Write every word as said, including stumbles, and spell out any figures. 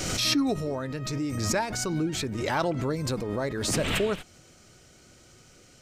shoehorned into the exact solution the addled brains of the writer set forth